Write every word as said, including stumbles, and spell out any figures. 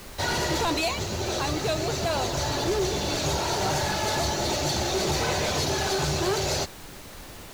¿Tú también? Hay mucho gusto.